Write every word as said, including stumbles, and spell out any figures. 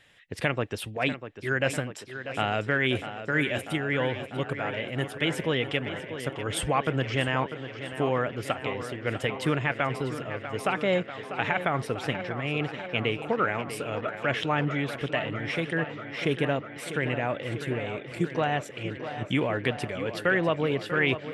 It's kind of like this white, kind of like this iridescent, like this iridescent uh, very, uh, very ethereal uh, look about it. And it's basically a gimlet, except we're swapping the gin out for the sake. So you're going to take two and a half ounces of the sake, a half ounce of Saint Germain, and a quarter ounce of fresh lime juice. Put that in your shaker, shake it up, strain it out into a coupe glass, and you are good to go. It's very lovely. It's very